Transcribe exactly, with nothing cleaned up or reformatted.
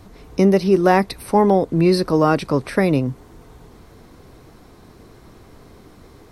in that he lacked formal musicological training.